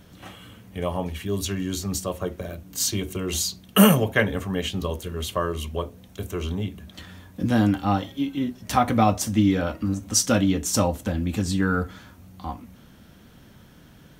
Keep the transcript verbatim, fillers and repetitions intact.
you know, how many fields they're using, stuff like that. See if there's what kind of information's out there as far as what if there's a need. And then uh, you, you talk about the uh, the study itself, then, because you're um,